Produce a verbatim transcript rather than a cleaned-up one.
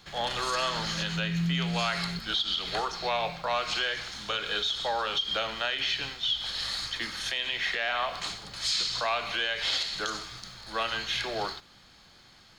on their own and they feel like this is a worthwhile project, but as far as donations to finish out the project, they're running short.